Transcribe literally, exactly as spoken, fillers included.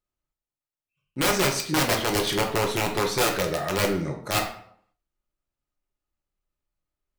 なぜ好きな場所で仕事をすると成果が上がるのか。